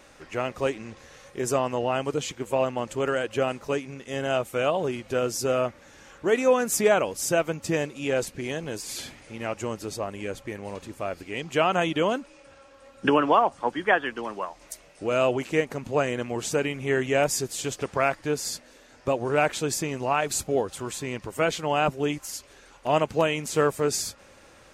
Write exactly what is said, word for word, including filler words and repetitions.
John Clayton is on the line with us. You can follow him on Twitter at John Clayton N F L. He does uh, radio in Seattle, seven ten E S P N, as he now joins us on E S P N one oh two point five The Game. John, how you doing? Doing well. Hope you guys are doing well. Well, we can't complain, and we're sitting here, yes, it's just a practice, but we're actually seeing live sports. We're seeing professional athletes on a playing surface.